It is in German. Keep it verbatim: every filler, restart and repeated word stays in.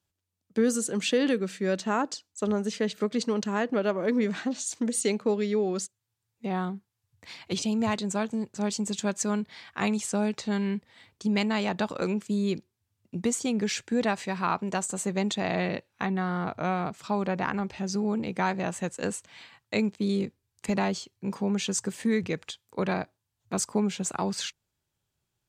Böses im Schilde geführt hat, sondern sich vielleicht wirklich nur unterhalten wird, aber irgendwie war das ein bisschen kurios. Ja. Ich denke mir halt, in solchen, solchen Situationen, eigentlich sollten die Männer ja doch irgendwie ein bisschen Gespür dafür haben, dass das eventuell einer äh, Frau oder der anderen Person, egal wer es jetzt ist, irgendwie vielleicht ein komisches Gefühl gibt oder was Komisches ausstrahlt.